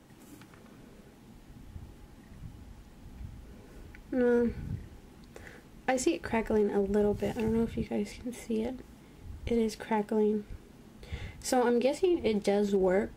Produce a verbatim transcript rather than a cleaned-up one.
No. I see it crackling a little bit. I don't know if you guys can see it. It is crackling. So I'm guessing it does work,